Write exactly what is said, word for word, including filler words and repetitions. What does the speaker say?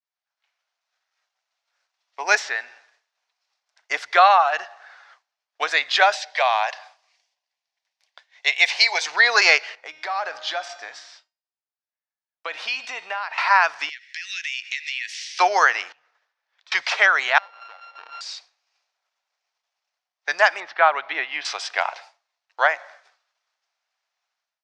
But listen, if God was a just God, if he was really a, a God of justice, but he did not have the ability and the authority to carry out justice, then that means God would be a useless God, right?